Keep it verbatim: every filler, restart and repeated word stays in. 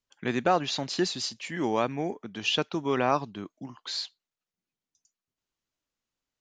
Le départ du sentier se situe au hameau de Château-Bollard de Houlx.